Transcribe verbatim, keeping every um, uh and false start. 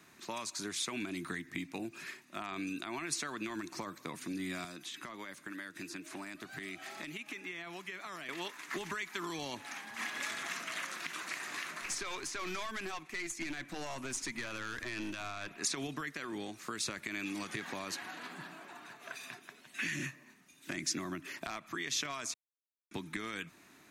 applause because there's so many great people. Um, I wanted to start with Norman Clark, though, from the uh, Chicago African Americans in Philanthropy. And he can, yeah, we'll give, all right, we'll, we'll break the rule. So, so Norman helped Casey and I pull all this together, and uh, so we'll break that rule for a second and let the applause. Thanks, Norman. Uh, Priya Shaw is good.